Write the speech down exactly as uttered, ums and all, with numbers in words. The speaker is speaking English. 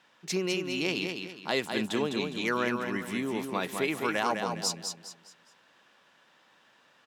nineteen eighty-eight, I have been doing a year-end review of my favorite albums.